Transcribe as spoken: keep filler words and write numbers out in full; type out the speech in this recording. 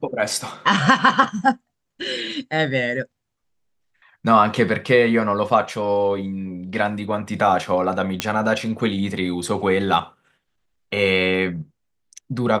po' presto. È vero. No, anche perché io non lo faccio in grandi quantità, ho la damigiana da cinque litri, uso quella e dura